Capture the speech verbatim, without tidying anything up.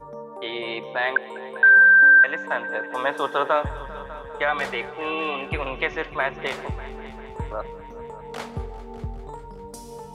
कि बैंक खालिस्तान थे, तो मैं सोच रहा था क्या मैं देखूं उनके उनके सिर्फ मैच देखूं।